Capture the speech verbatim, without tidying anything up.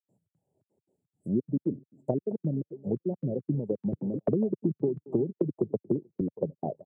இறுதியில் தலைவர் மன்னர் முதலாம் நரசிம்மவர்மன் படையெடுப்பின் போது தோற்கடிக்கப்பட்டு கொல்லப்பட்டார்.